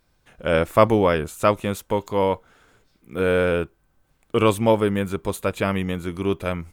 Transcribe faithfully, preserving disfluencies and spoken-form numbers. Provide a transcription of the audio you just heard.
E, fabuła jest całkiem spoko. E, rozmowy między postaciami, między Grootem